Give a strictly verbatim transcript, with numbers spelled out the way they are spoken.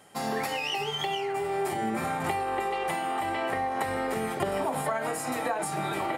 Come on, Frank, let's see you dancing a little bit.